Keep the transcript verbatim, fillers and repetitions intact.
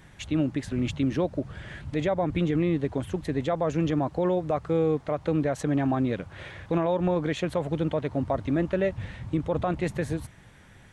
Știm un pic să liniștim jocul, degeaba împingem linii de construcție, degeaba ajungem acolo dacă tratăm de asemenea manieră. Până la urmă, greșeli s-au făcut în toate compartimentele, important este să